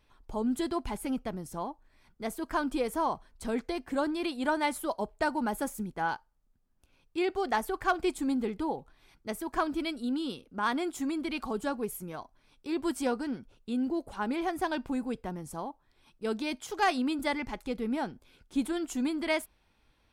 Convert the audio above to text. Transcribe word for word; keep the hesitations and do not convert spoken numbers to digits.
범죄도 발생했다면서 나소 카운티에서 절대 그런 일이 일어날 수 없다고 맞섰습니다. 일부 나소 카운티 주민들도 나소 카운티는 이미 많은 주민들이 거주하고 있으며 일부 지역은 인구 과밀 현상을 보이고 있다면서 여기에 추가 이민자를 받게 되면 기존 주민들의